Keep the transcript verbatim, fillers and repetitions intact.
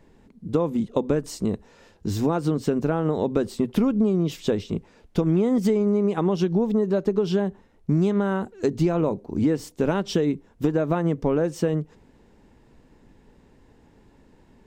Dowid obecnie, z władzą centralną obecnie, trudniej niż wcześniej, to między innymi, a może głównie dlatego, że nie ma dialogu. Jest raczej wydawanie poleceń,